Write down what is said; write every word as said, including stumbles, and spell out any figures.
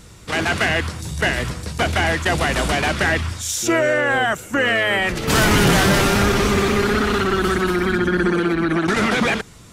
Well, a bird, bird, but birds are white, well, a bird. Surfing!